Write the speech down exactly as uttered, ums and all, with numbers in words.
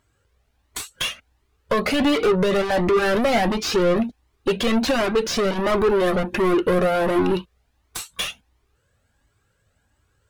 Okedi obedo ladwa me abicel I kin co abicel ma guneko tul ororoni.